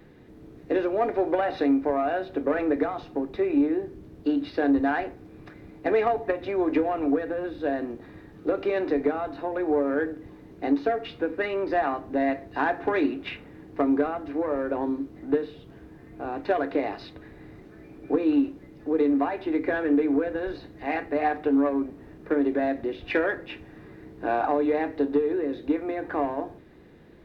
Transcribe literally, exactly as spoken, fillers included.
It is a wonderful blessing for us to bring the gospel to you each Sunday night, and we hope that you will join with us and look into God's holy word and search the things out that I preach from God's word on this uh, telecast. We would invite you to come and be with us at the Afton Road Primitive Baptist Church. Uh, all you have to do is give me a call.